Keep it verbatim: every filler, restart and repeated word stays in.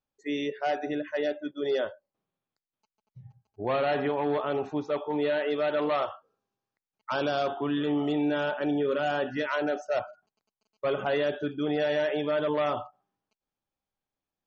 في هذه الحياة الدنيا. وراجعوا أنفسكم يا عباد الله، على كل منا أن يراجع نفسه، فالحياة الدنيا يا عباد الله